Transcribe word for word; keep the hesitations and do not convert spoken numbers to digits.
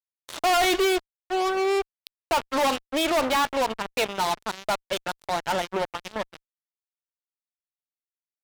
เฮ้ยดิแบบรวมนี่รวมญาติรวมทั้งเกมน้องทั้งแบบเอกละครอะไรรวมมาทั้งหมด